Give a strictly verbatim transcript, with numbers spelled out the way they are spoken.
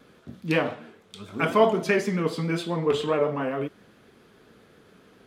Yeah, really I thought the tasting notes on this one was right up my alley.